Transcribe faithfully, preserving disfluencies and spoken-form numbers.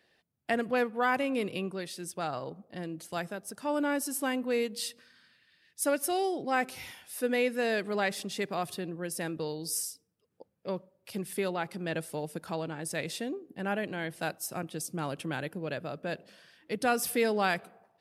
And we're writing in English as well. And like that's a colonizer's language. So it's all like, for me, the relationship often resembles or can feel like a metaphor for colonization. And I don't know if that's, I'm just melodramatic or whatever, but it does feel like